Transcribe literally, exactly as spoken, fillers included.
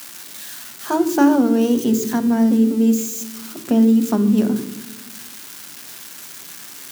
How far away is Amaryllis Valley from here?